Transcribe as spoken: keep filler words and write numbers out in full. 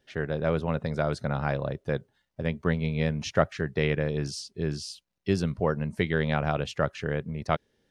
Sure, that, that was one of the things I was going to highlight, that I think bringing in structured data is is is important, and figuring out how to structure it. And he talked